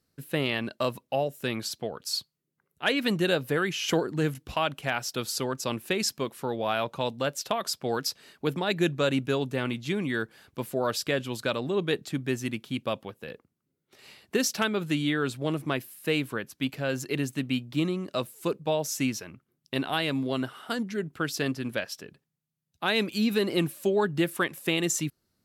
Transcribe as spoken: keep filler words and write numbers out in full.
fan of all things sports. I even did a very short-lived podcast of sorts on Facebook for a while called Let's Talk Sports with my good buddy Bill Downey Junior before our schedules got a little bit too busy to keep up with it. This time of the year is one of my favorites because it is the beginning of football season, and I am one hundred percent invested. I am even in four different fantasy